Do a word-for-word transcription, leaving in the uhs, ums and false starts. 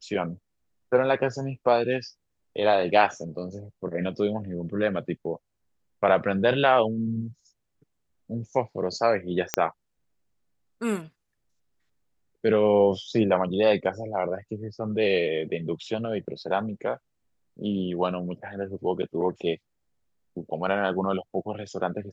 opción. Pero en la casa de mis padres era de gas, entonces por ahí no tuvimos ningún problema, tipo, para prenderla un, un fósforo, ¿sabes? Y ya está. Mm. Pero sí, la mayoría de casas la verdad es que sí son de, de inducción o de vitrocerámica. Y bueno, mucha gente supongo que tuvo que, como eran algunos de los pocos restaurantes que